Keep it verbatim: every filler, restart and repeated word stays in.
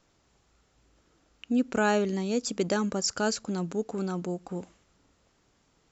неправильно я тебе дам подсказку на букву на букву